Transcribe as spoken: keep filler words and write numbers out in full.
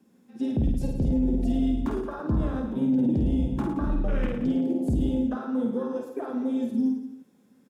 девятьсот дней, по мне адреналин, мой nicotine, да мой голос прямо из глубин.